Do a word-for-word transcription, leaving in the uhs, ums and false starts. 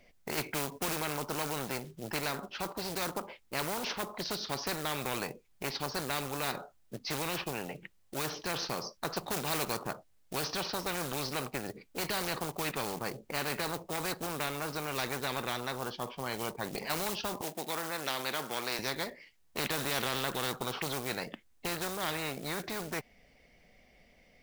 একটু পরিমাণ মতো লবণ দিন, দিলাম, সবকিছু দেওয়ার পর এমন সবকিছু সসের নাম বলে, এই সসের নামগুলা জীবনেও শুনিনি। ওয়েস্টার সস, আচ্ছা খুব ভালো কথা, ওয়েস্টার সস আমি বুঝলাম, কিন্তু এটা আমি এখন কই পাবো ভাই? আর এটা আমার কবে কোন রান্নার জন্য লাগে যে আমার রান্নাঘরে সবসময় এগুলো থাকবে? এমন সব উপকরণের নাম এরা বলে এই জায়গায়, এটা দিয়ে রান্না করার কোনো সুযোগই নাই। এই জন্য আমি ইউটিউব দেখে